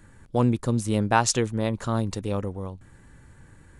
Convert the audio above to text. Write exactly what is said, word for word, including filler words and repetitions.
One becomes the ambassador of mankind to the outer world.